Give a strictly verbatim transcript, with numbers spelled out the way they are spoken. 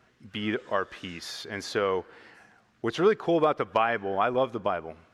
be our peace. And so what's really cool about the Bible, I love the Bible.